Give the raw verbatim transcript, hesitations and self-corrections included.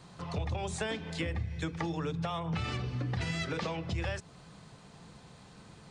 Quand on s'inquiète pour le temps, le temps qui reste.